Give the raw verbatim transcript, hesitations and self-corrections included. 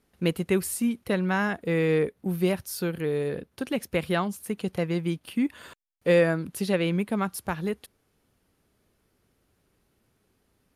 Mais tu étais aussi tellement euh, ouverte sur euh, toute l'expérience, tu sais, que tu avais vécue. Euh, tu sais, j'avais aimé comment tu parlais.